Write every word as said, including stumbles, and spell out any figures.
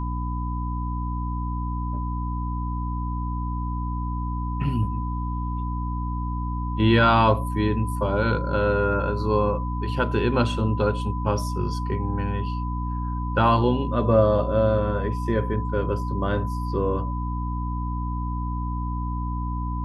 Ja, auf jeden Fall. Äh, also ich hatte immer schon einen deutschen Pass, also es ging mir nicht darum, aber äh, ich sehe auf jeden Fall, was du meinst. So,